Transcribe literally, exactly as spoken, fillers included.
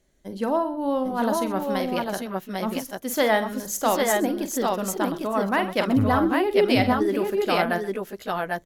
Ja, och alla som jobbar för mig vet att man får inte säga en stavelse negativt om något annat varumärke. Men ibland blir det ju det när vi då förklarade att